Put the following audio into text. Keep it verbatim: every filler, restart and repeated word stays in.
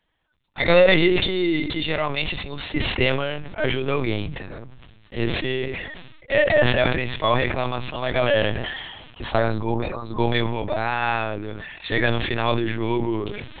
A galera diz que, que geralmente assim, o sistema ajuda alguém, entendeu? Esse, essa é a principal reclamação da galera, né? Que sai uns gols, uns gols meio roubados, chega no final do jogo,